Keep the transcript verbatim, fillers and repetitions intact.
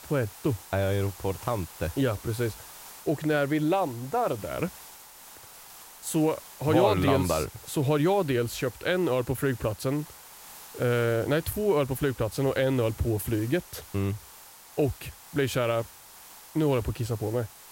Puerto. Aeroportante. Ja, precis. Och när vi landar där så har, jag dels, så har jag dels köpt en öl på flygplatsen. Eh, nej, två öl på flygplatsen och en öl på flyget. Mm. Och blir kära, nu håller jag på att kissa på mig.